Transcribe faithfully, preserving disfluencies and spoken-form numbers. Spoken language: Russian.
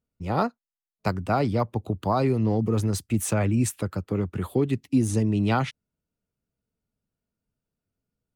дня, тогда я покупаю, ну, образно, специалиста, который приходит и за меня